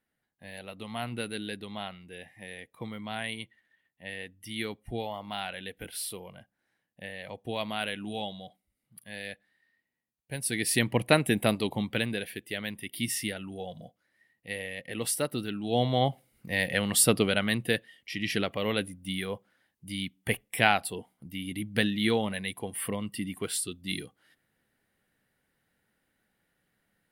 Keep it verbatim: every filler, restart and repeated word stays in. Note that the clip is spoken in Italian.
eh, la domanda delle domande, eh, come mai eh, Dio può amare le persone eh, o può amare l'uomo. Eh, penso che sia importante intanto comprendere effettivamente chi sia l'uomo, eh, e lo stato dell'uomo eh, è uno stato veramente, ci dice la parola di Dio, di peccato, di ribellione nei confronti di questo Dio.